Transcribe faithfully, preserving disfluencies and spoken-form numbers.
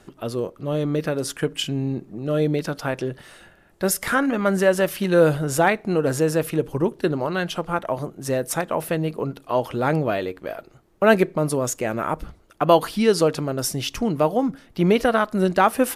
Also neue Meta-Description, neue Meta-Title. Das kann, wenn man sehr, sehr viele Seiten oder sehr, sehr viele Produkte in einem Online-Shop hat, auch sehr zeitaufwendig und auch langweilig werden. Und dann gibt man sowas gerne ab. Aber auch hier sollte man das nicht tun. Warum? Die Metadaten sind dafür